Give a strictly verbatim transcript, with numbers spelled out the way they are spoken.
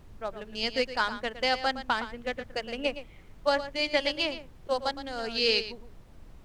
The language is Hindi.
प्रॉब्लम नहीं है। तो एक काम करते हैं अपन, पांच दिन का ट्रिप कर लेंगे। फर्स्ट डे चलेंगे तो अपन ये